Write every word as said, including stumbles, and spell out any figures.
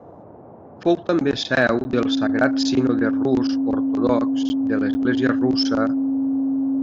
Fou també seu del Sagrat Sínode Rus Ortodox de l'Església Russa.